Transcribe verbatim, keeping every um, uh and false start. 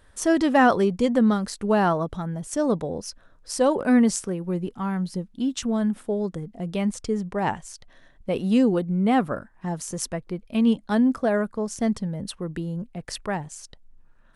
So devoutly did the monks dwell upon the syllables, so earnestly were the arms of each one folded against his breast, that you would never have suspected any unclerical sentiments were being expressed.